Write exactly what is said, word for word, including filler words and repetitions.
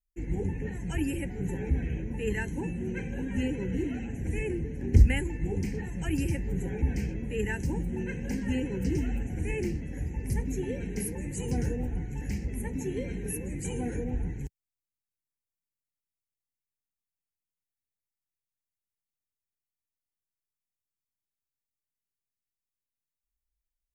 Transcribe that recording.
और ये है पूजा। तेरा को ये होगी तेरी, मैं हूँ और ये है पूजा। तेरा को ये होगी तेरी। सच्ची सच्ची सच्ची।